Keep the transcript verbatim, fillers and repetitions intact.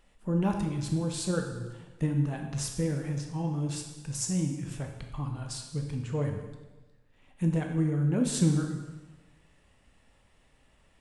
For nothing is more certain than that despair has almost the same effect upon us with enjoyment, and that we are no sooner